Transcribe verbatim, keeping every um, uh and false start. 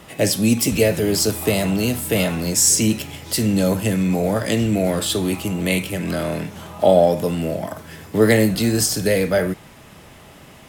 as we together as a family of families seek to know him more and more so we can make him known all the more. We're going to do this today by